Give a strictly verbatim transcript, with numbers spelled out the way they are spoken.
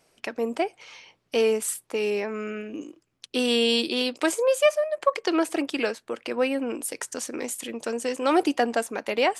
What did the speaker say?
básicamente. Este, mm, y, y, pues mis días son un poquito más tranquilos porque voy en sexto semestre, entonces no metí tantas materias,